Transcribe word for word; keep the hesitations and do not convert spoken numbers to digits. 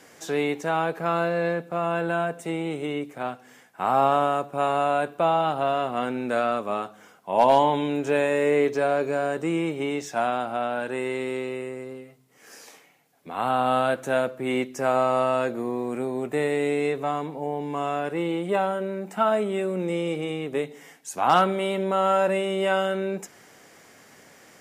Shrita Kalpalatika Apat Bandava Om Jai Jagadish Hare. Mata Pita Guru Devam Umariyantayunive Swami Mariyant